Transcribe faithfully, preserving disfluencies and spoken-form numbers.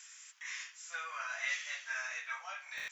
So, uh, and, and, uh, and the one